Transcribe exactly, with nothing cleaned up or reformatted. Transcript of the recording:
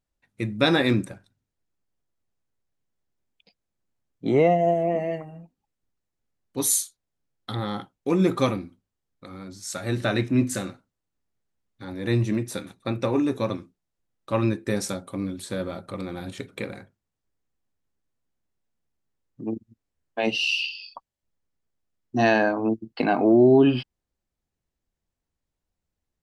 اتبنى امتى؟ ياه. بص، آه قول لي قرن. آه سهلت عليك مية سنة، يعني رينج مية سنة، فانت قول لي قرن. القرن التاسع، القرن السابع، القرن العاشر كده يعني. ماشي. آه ممكن أقول